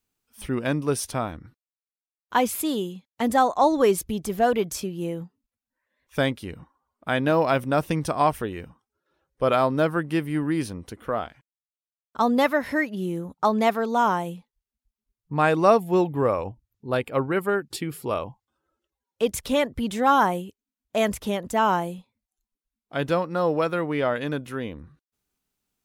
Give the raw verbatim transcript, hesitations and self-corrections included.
Through endless time. I see, and I'll always be devoted to you. Thank you. I know I've nothing to offer you, but I'll never give you reason to cry. I'll never hurt you, I'll never lie. My love will grow, like a river to flow. It can't be dry, and can't die. I don't know whether we are in a dream.